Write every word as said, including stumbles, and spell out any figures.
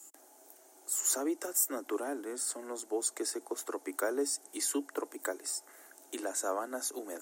Sus hábitats naturales son los bosques secos tropicales y subtropicales, y las sabanas húmedas.